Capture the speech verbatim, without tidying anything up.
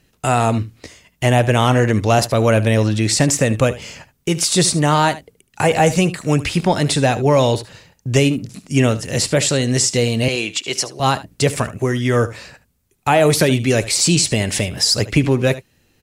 Um, and I've been honored and blessed by what I've been able to do since then. But it's just not, I, I think when people enter that world, they, you know, especially in this day and age, it's a lot different where you're, I always thought you'd be like C-SPAN famous. Like people would be like,